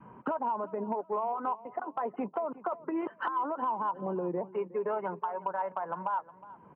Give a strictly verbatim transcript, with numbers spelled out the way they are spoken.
รถเฮามันเป็นหกล้อเนาะสิข้างไปสิต้นก็ปีดหาวรถเฮาหักหมดเลยเด้ติดอยู่เด้อยังไปบ่ได้ไปลำบาก